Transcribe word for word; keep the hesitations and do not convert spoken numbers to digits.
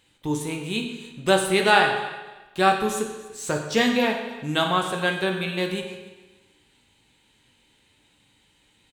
तुसें गी दस्से दा ऐ। क्या तुस सच्चैं गै नमां सलैंडर मिलने दी